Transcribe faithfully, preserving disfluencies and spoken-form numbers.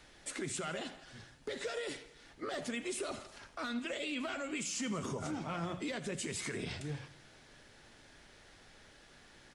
Scrisoarea pe care mi-a trimis-o Andrei Ivanovici Șimăhov. Iată ce scrie.